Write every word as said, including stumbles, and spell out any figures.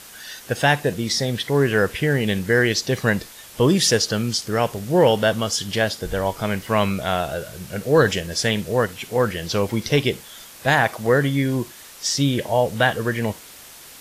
The fact that these same stories are appearing in various different belief systems throughout the world, that must suggest that they're all coming from uh, an origin, the same or origin. So if we take it back, where do you see all that original